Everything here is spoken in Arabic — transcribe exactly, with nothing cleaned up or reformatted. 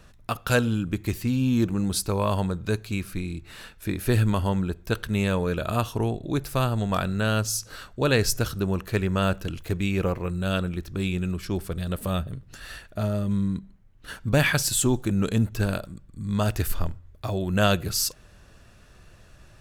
أقل بكثير من مستواهم الذكي في في فهمهم للتقنية وإلى آخره، ويتفاهموا مع الناس ولا يستخدموا الكلمات الكبيرة الرنانة اللي تبين إنه شوف أنا فاهم. ما يحسسوك إنه أنت ما تفهم أو ناقص.